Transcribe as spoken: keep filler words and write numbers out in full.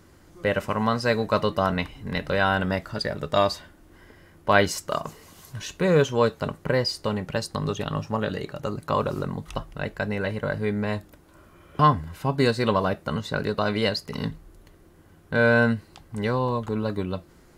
performansseja kun katsotaan, niin Neto ja N M E K sieltä taas paistaa. Spurs voittanut Prestonin. Preston tosiaan nousi Valioliigaa tälle kaudelle, mutta vaikka niille ei hirveän hyvin mene. Ah, Fabio Silva laittanut sieltä jotain viestiä. Öö, joo, kyllä, kyllä.